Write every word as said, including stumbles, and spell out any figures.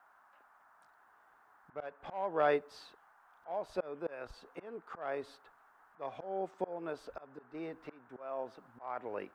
But Paul writes also this, in Christ, the whole fullness of the deity dwells bodily.